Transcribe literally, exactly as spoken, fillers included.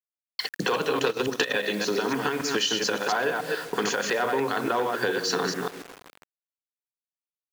Dort untersuchte er den Zusammenhang zwischen Zerfall und Verfärbung an Laubhölzern.